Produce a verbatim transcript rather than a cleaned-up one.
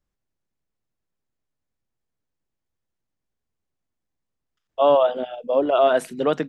اه انا بقول لك اه اصل دلوقتي